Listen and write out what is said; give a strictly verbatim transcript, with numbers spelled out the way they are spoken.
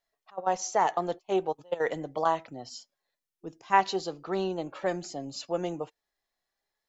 How I sat on the table there in the blackness, with patches of green and crimson swimming before